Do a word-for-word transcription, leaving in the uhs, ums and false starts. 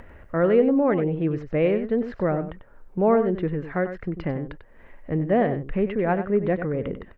Early in the morning he was bathed and scrubbed, more than to his heart's content, and then patriotically decorated.